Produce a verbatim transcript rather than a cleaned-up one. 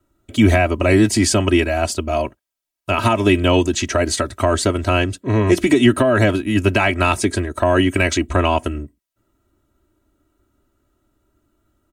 you have it, but I did see somebody had asked about uh, how do they know that she tried to start the car seven times? Mm-hmm. It's because your car has the diagnostics in your car. You can actually print off and